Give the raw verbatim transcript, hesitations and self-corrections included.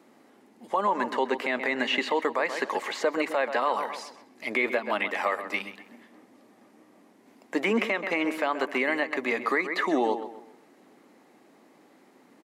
One woman told the campaign that she sold her bicycle for seventy-five dollars and gave that money to Howard Dean. The Dean campaign found that the internet could be a great tool